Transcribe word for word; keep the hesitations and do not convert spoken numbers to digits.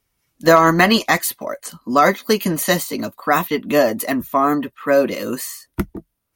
There are many exports, largely consisting of crafted goods and farmed produce.